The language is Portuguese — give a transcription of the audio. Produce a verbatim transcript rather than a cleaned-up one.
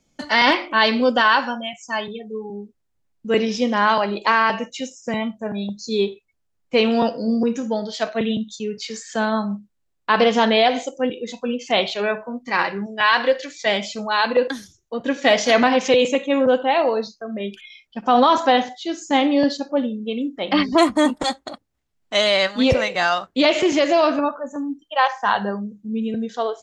É, aí mudava, né? Saía do, do original ali. Ah, do Tio Sam também, que tem um, um muito bom do Chapolin, que o Tio Sam abre a janela e o Chapolin, o Chapolin fecha, ou é o contrário. Um abre, outro fecha, um abre, outro fecha. É uma referência que eu uso até hoje também. Que eu falo, nossa, parece o Tio Sam e o Chapolin, ninguém me entende. É, muito E, legal. e esses dias eu ouvi uma coisa muito engraçada. Um, um menino me falou